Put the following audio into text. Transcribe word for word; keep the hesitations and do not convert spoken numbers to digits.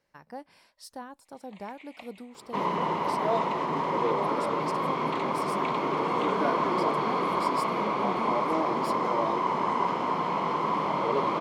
staat dat er duidelijkere doelstellingen zijn. Volgens minister van Binnenlandse Zaken is het huidige systeem